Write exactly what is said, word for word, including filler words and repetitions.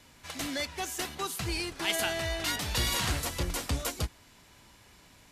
Нека се постигне.